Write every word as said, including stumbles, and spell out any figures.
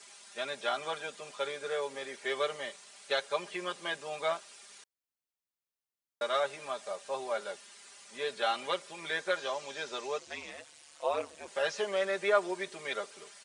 यानी जानवर जो तुम खरीद रहे हो मेरी फेवर में, क्या कम कीमत में दूंगा? दराहिमा का फहुवा लक, ये जानवर तुम लेकर जाओ, मुझे जरूरत नहीं है, और जो पैसे मैंने दिया वो भी तुम ही रख लो।